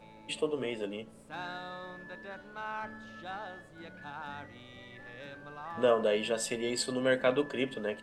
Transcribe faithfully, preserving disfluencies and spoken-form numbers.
todo mês ali. Não, daí já seria isso no mercado cripto, né?